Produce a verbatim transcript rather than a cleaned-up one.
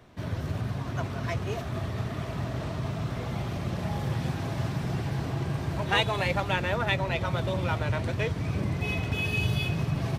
tầm hai ký. Hai con này không là nếu mà hai con này không là tôi không làm là năm cái ký.